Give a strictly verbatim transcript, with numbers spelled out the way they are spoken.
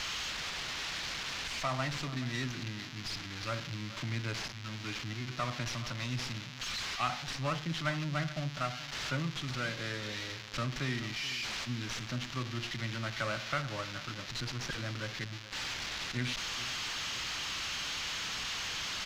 Falar em sobremesa, em, em sobremesa, olha, em comidas no dois mil, eu estava pensando também, assim, a, lógico que a gente vai, não vai encontrar tantos, é, é, tantos, assim, tantos produtos que vendiam naquela época agora, né? Por exemplo, não sei se você lembra daquele... Eu,